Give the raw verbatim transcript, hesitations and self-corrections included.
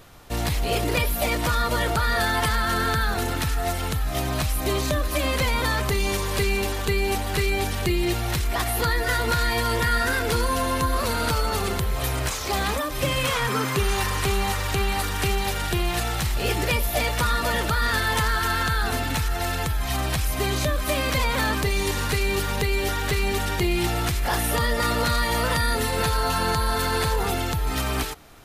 Вместе по бульварам спешу к тебе, а ты, ты, ты, ты, ты, как соль на мою рану. Короткие гудки и вместе по бульварам спешу к тебе, а ты, ты, ты, ты, ты, как соль на мою рану.